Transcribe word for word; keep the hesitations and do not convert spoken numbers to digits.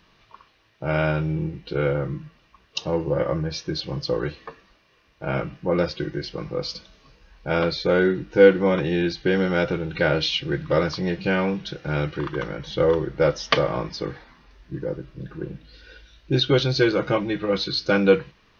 And um, oh, I missed this one, sorry. Um, well, let's do this one first. Uh, so third one is payment method and cash with balancing account and prepayment. So that's the answer. You got it in green. This question says a company processes standard